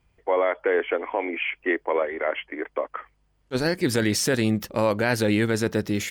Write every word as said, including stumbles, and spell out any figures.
alá teljesen hamis képaláírást írtak. Az elképzelés szerint a gázai övezetet és